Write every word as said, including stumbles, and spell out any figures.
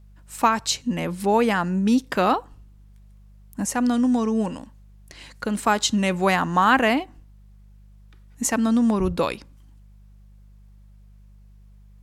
faci nevoia mică, înseamnă numărul unu. Când faci nevoia mare, înseamnă numărul doi.